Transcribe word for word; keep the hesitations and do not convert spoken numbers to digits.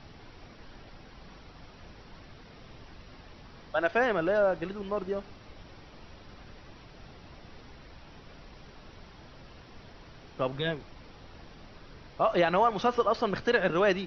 ما انا فاهم اللي هي جليد النار دي. اه طب جامد. اه يعني هو المسلسل اصلا مخترع الروايه دي.